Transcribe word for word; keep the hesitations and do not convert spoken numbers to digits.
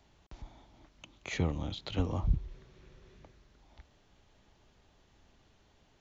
черная стрела